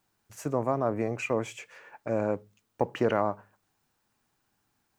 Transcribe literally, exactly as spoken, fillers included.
Zdecydowana większość e, popiera